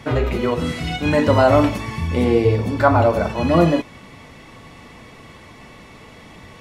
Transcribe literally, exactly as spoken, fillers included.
de que yo y me tomaron eh, un camarógrafo, ¿no? Y me